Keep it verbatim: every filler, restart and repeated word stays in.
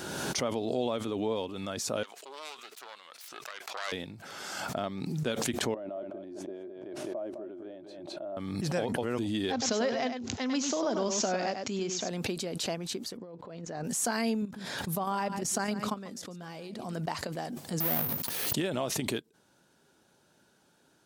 travel all over the world, and they say of all of the tournaments that they play in, um, that Victorian Open is their, their favourite event um, of, of the year. Absolutely, and, and, and we saw that also at the Australian P G A Championships at Royal Queensland. The same vibe, the same comments were made on the back of that as well. Yeah, and I think it